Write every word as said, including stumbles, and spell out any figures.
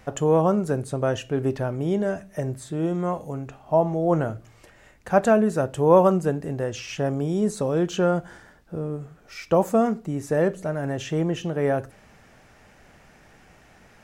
Katalysatoren sind zum Beispiel Vitamine, Enzyme und Hormone. Katalysatoren sind in der Chemie solche äh, Stoffe, die selbst an einer chemischen Reaktion